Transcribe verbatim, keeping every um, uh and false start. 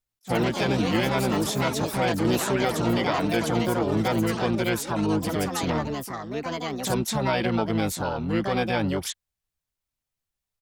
젊을 때는 유행하는 옷이나 자파에 눈이 쏠려 정리가 안 될 정도로 온갖 물건들을 사 모으기도 했지만 점차 나이를 먹으면서 물건에 대한 욕심